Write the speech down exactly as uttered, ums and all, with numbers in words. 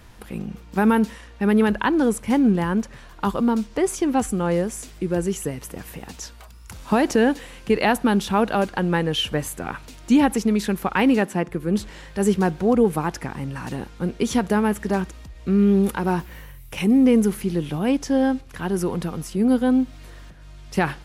bringen. Weil man, wenn man jemand anderes kennenlernt, auch immer ein bisschen was Neues über sich selbst erfährt. Heute geht erstmal ein Shoutout an meine Schwester. Die hat sich nämlich schon vor einiger Zeit gewünscht, dass ich mal Bodo Wartke einlade. Und ich habe damals gedacht, mh, aber kennen den so viele Leute, gerade so unter uns Jüngeren? Tja,